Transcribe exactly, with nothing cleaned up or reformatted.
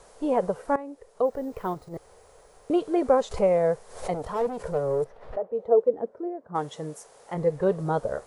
He had the frank, open countenance, neatly brushed hair, and tidy clothes that betokened a clear conscience and a good mother.